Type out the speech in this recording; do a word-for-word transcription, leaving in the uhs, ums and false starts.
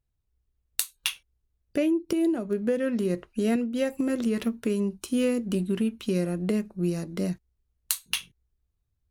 Piny tin obedo bedo liet pien byek me lyeto piny tye digri pyera adek wi adek.